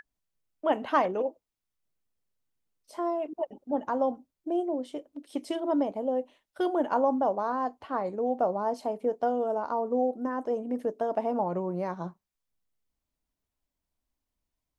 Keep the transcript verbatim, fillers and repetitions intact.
เหมือนถ่ายรูป ใช่ เหมือน เหมือนอารมณ์ ไม่รู้ชื่อ คิดชื่อ mermaid ได้เลย คือเหมือนอารมณ์แบบว่าถ่ายรูปแบบว่าใช้ฟิลเตอร์ แล้วเอารูปหน้าตัวเองที่มีฟิลเตอร์ไปให้หมอดู อย่างเงี้ยเหรอคะ?